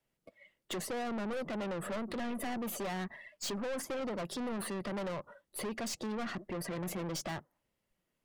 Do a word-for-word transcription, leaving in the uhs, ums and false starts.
女性を守るためのフロントラインサービスや司法制度が機能するための追加資金は発表されませんでした。